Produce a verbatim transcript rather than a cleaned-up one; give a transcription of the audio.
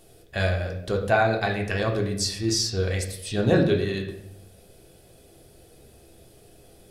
euh, totale à l'intérieur de l'édifice euh, institutionnel de